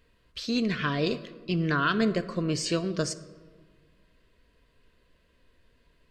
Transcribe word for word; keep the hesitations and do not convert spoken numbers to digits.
Pien Hai im Namen der Kommission das